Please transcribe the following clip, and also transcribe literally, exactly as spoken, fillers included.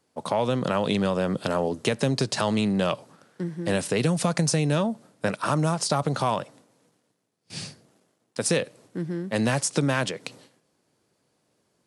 I'll call them and I will email them and I will get them to tell me no. Mm-hmm. And if they don't fucking say no, then I'm not stopping calling. That's it. Mm-hmm. And that's the magic.